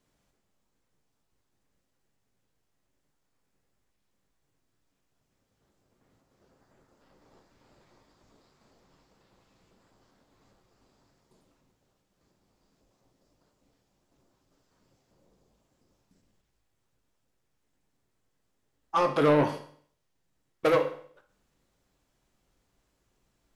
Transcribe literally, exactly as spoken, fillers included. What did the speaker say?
Ah, pero, pero